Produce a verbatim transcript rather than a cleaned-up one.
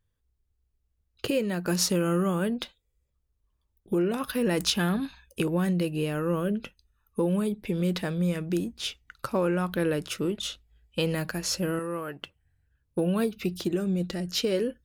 Ki i Nakasero road wulokke lacam i Wandegia road ungwec pi mita mia abic ka wulokke lacuc i Nakasero road ungwec pi kilomita acel